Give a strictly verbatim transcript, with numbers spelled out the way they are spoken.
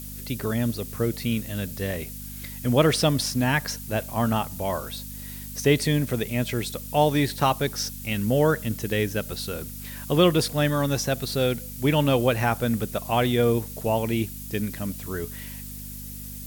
fifty grams of protein in a day? And what are some snacks that are not bars? Stay tuned for the answers to all these topics and more in today's episode. A little disclaimer on this episode, we don't know what happened, but the audio quality didn't come through.